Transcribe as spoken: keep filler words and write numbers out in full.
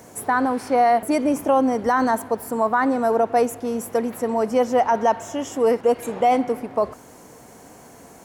Stanął się z jednej strony dla nas podsumowaniem Europejskiej Stolicy Młodzieży, a dla przyszłych decydentów i pokoleń